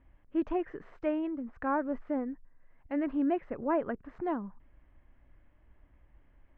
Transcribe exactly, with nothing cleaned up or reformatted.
He takes it stained and scarred with sin, and then he makes it white like the snow."